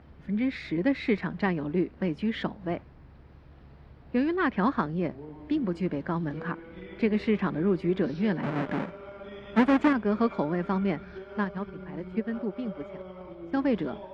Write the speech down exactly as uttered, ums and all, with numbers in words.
百分之十的市场占有率位居首位。由于辣条行业并不具备高门槛，这个市场的入局者越来越多。而在价格和口味方面，辣条品牌的区分度并不强，消费者